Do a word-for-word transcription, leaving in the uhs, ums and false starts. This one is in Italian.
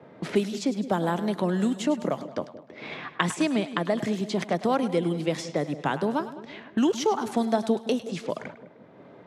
felice di parlarne con Lucio Brotto. Assieme ad altri ricercatori dell'Università di Padova, Lucio ha fondato Etifor,